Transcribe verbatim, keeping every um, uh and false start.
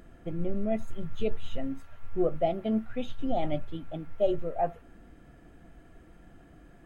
the numerous Egyptians who abandoned Christianity in favor of